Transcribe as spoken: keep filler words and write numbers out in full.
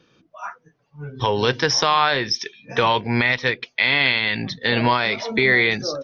Politicized, dogmatic and, in my experience